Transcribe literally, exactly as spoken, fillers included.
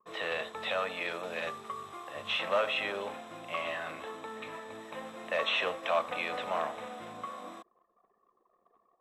to tell you that, that she loves you and that she'll talk to you tomorrow.